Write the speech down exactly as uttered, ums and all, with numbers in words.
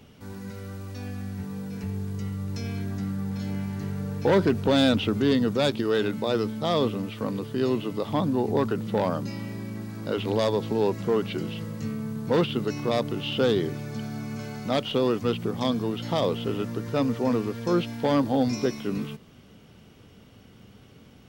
Orchid plants are being evacuated by the thousands from the fields of the Hongo Orchid Farm as the lava flow approaches. Most of the crop is saved. Not so is Mister Hongo's house, as it becomes one of the first farm home victims